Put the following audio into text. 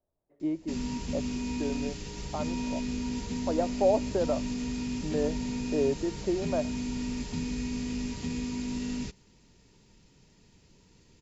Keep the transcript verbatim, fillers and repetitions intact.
ikke at dømme andre. Og jeg fortsætter med øh, det tema,